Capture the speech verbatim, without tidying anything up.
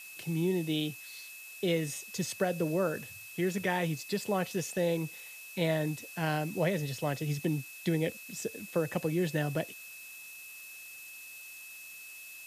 community is to spread the word. Here's a guy, he's just launched this thing, and, um, well, he hasn't just launched it. He's been doing it for a couple of years now, but